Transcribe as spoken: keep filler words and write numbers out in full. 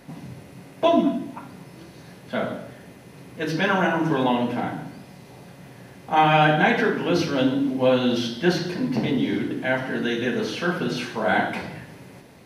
Boom! So, it's been around for a long time. Uh, nitroglycerin was discontinued after they did a surface frac